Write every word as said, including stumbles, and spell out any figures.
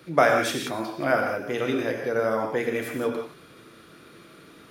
Bij een Zuidkant. Nou ja, Berlin heb ik er al een paar keer informeel